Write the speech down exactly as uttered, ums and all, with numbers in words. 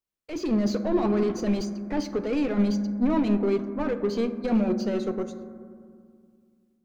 Esines omavolitsemist, käskude eiramist, joominguid, vargusi ja muud seesugust.